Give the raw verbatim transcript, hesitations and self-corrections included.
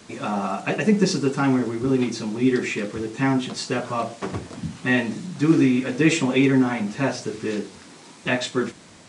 Uh, I, I think this is the time where we really need some leadership, where the town should step up and do the additional eight or nine tests that the expert